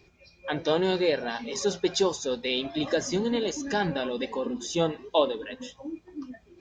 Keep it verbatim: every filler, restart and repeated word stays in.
Antonio Guerra es sospechoso de implicación en el escándalo de corrupción Odebrecht.